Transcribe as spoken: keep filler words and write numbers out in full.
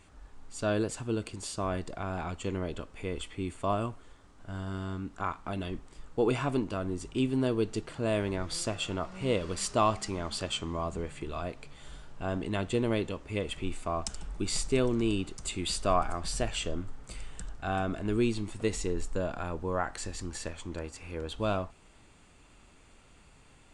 So let's have a look inside uh, our generate dot P H P file. Um, ah, I know. What we haven't done is, even though we're declaring our session up here, we're starting our session rather, if you like, um, in our generate dot P H P file, we still need to start our session. Um, and the reason for this is that uh, we're accessing session data here as well.